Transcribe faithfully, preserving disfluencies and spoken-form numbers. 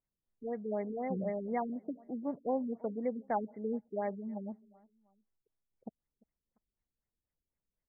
Ve böyle, eee, yani çok uzun olmasa bile bir tatile ihtiyacım var.